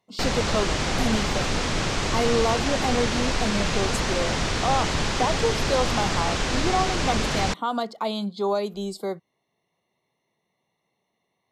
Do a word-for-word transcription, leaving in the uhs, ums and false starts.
sugarcoat anything. I love your energy and your good spirit. Oh, that just fills my heart. You don't even understand how much I enjoy these for